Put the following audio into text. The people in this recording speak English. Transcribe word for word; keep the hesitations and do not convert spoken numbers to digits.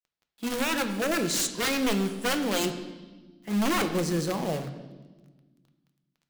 He heard a voice screaming thinly, and knew it was his own.